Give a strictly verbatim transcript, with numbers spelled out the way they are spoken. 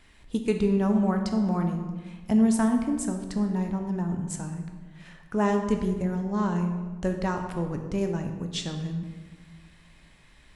He could do no more till morning, and resigned himself to a night on the mountainside, glad to be there alive, though doubtful what daylight would show him.